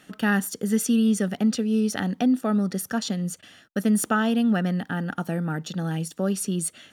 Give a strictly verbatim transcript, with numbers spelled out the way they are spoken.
The podcast is a series of interviews and informal discussions with inspiring women and other marginalised voices